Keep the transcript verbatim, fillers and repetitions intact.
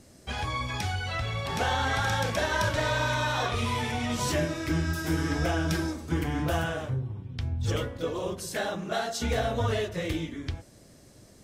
ちょっと奥さん街が燃えている